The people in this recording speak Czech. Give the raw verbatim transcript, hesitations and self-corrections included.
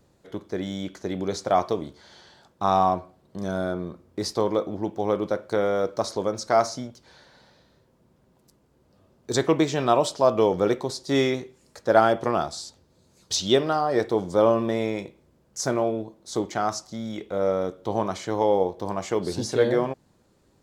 který, který bude ztrátový. A e, i z tohohle úhlu pohledu, tak e, ta slovenská síť, řekl bych, že narostla do velikosti, která je pro nás příjemná, je to velmi cennou součástí e, toho našeho, toho našeho business regionu.